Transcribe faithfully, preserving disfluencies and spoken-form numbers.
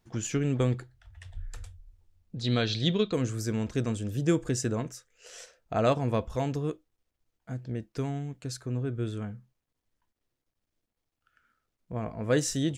Du coup, sur une banque d'images libres, comme je vous ai montré dans une vidéo précédente. Alors, on va prendre, admettons, qu'est-ce qu'on aurait besoin? Voilà, on va essayer